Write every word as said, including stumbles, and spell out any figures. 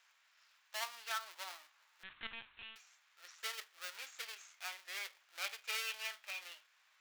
Tom Yam Goong, utilities, vermicelli, and the Mediterranean penne.